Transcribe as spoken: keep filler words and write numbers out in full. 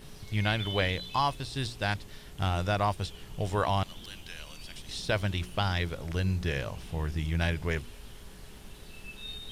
United Way offices. That uh, that office over on Lyndale. It's actually seventy-five Lyndale for the United Way